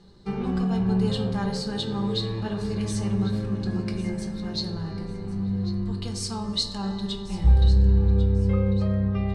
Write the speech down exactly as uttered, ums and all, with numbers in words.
Nunca vai poder juntar as suas mãos para oferecer uma fruta a uma criança flagelada, porque é só um estado de pedra.